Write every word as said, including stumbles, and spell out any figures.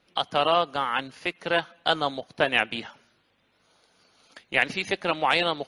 أتراجع عن فكرة أنا مقتنع بيها. يعني في فكرة معينة